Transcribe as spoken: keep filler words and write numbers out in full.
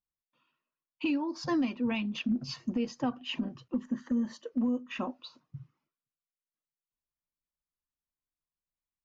He also made arrangements for the establishment of the first workshops.